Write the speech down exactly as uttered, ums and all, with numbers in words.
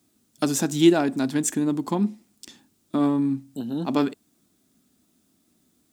Also es hat jeder halt einen Adventskalender bekommen. Ähm, mhm. Aber